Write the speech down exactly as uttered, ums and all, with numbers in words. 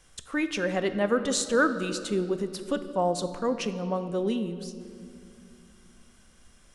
creature had it never disturbed these two with its footfalls approaching among the leaves.